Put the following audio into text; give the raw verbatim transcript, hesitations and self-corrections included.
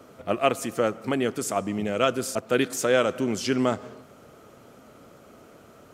الأرصفة ثمانية وتسعة بمينا رادس، الطريق السيارة تونس جلمة